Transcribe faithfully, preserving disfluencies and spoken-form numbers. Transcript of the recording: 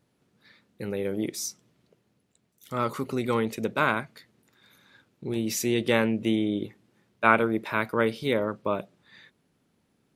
in later use. Uh, quickly going to the back, we see again the battery pack right here, but